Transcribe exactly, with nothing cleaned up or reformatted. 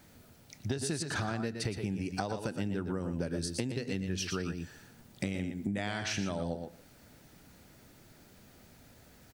This is kind of taking the elephant in the room that is into industry and national